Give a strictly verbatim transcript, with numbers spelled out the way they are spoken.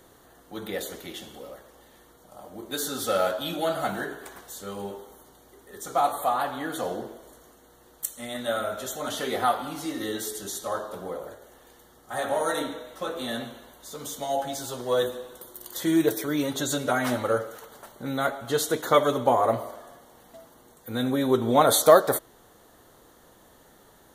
wood gasification boiler. Uh, this is a E one hundred, so it's about five years old, and uh, just want to show you how easy it is to start the boiler. I have already put in some small pieces of wood, two to three inches in diameter, and not just to cover the bottom. And then we would want to start the